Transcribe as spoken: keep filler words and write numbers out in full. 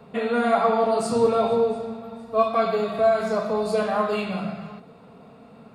الله ورسوله فقد فاز فوزا عظيما.